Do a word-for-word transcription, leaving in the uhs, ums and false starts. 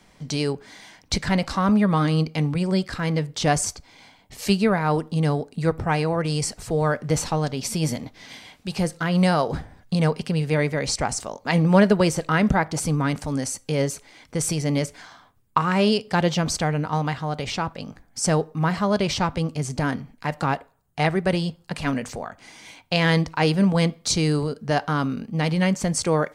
do to kind of calm your mind and really kind of just figure out, you know, your priorities for this holiday season. Because I know, you know, it can be very, very stressful. And one of the ways that I'm practicing mindfulness is this season is I got a jump start on all my holiday shopping. So my holiday shopping is done. I've got everybody accounted for. And I even went to the um, ninety-nine cent store